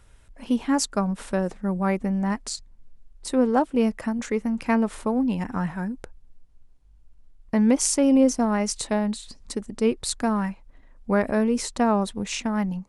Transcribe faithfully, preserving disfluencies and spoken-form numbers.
He has gone further away than that, to a lovelier country than California, I hope. And Miss Celia's eyes turned to the deep sky, where early stars were shining.